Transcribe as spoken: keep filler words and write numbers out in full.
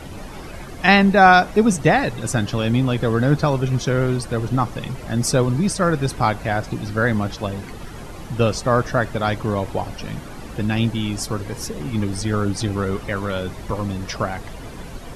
And uh, it was dead, essentially. I mean, like, there were no television shows. There was nothing. And so when we started this podcast, it was very much like the Star Trek that I grew up watching. The nineties, sort of, you know, zero zero era Berman Trek.